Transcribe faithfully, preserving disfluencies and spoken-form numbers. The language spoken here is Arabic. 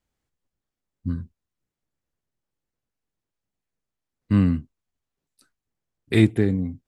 مم. مم. ايه تاني؟